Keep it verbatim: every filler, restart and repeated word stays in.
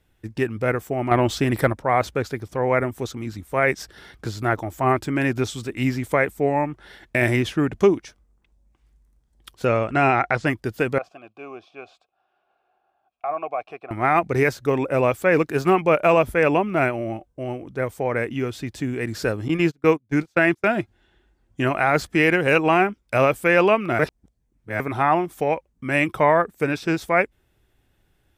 It's getting better for him. I don't see any kind of prospects they could throw at him for some easy fights because it's not going to find too many. This was the easy fight for him, and he screwed the pooch. So, now nah, I think that the best thing to do is just, I don't know about kicking him out, but he has to go to L F A. Look, there's nothing but L F A alumni on, on that fought at U F C two eighty-seven. He needs to go do the same thing. You know, Alex Pieta, headline, L F A alumni. Evan Holland fought main card, finished his fight.